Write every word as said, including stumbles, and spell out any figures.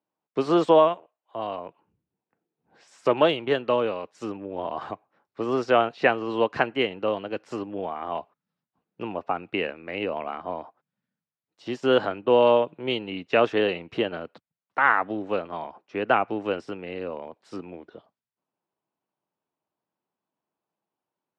不是说呃什么影片都有字幕哦，不是像像是说看电影都有那个字幕啊哦，那么方便，没有啦哦。其实很多命理教学的影片呢，大部分哦，绝大部分是没有字幕的。